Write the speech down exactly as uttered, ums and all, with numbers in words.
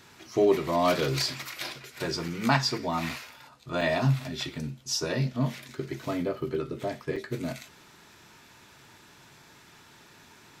four dividers. There's a massive one there, as you can see. Oh, it could be cleaned up a bit at the back there, couldn't it?